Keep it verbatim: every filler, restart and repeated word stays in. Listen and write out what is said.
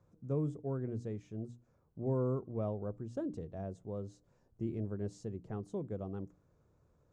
those organizations were well represented, as was the Inverness City Council. Good on them.